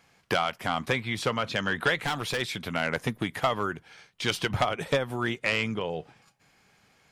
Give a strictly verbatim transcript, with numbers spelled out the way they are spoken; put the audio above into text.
dot com. Thank you so much, Emery. Great conversation tonight. I think we covered just about every angle